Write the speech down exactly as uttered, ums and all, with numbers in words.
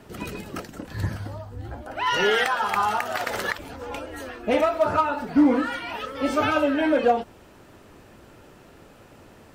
Ja. Hé, hey, wat we gaan doen, is we gaan een nummer dan